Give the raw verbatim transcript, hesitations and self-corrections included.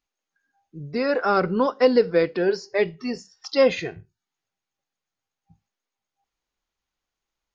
There are no elevators at this station.